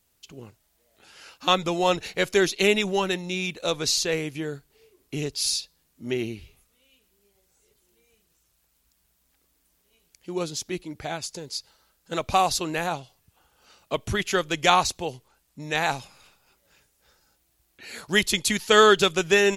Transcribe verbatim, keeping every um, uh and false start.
one. I'm the one. If there's anyone in need of a Savior, it's me. He wasn't speaking past tense. An apostle now. A preacher of the gospel now. Reaching two-thirds of the then